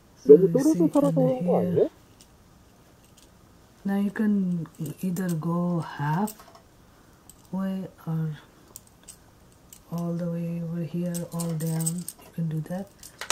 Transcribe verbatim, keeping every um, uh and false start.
So we see now you can either go half way or all the way over here, all down. You can do that.